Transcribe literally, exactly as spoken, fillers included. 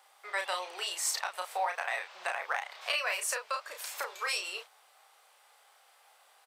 remember the least of the four that I that I read. Anyway, so book three